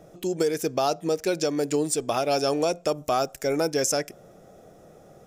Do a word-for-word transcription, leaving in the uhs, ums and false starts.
तू मेरे से बात मत कर, जब मैं जोन से बाहर आ जाऊंगा तब बात करना। जैसा कि